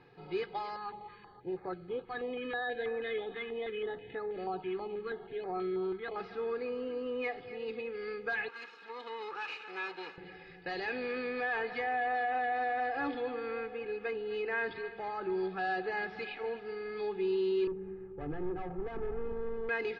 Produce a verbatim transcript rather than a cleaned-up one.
مصدقا لما بين يدي من التوراة ومبشرا برسول يأتي من بعد اسمه أحمد. فلما جاءهم بالبينات قالوا هذا سحر مبين ومن أظلم ممن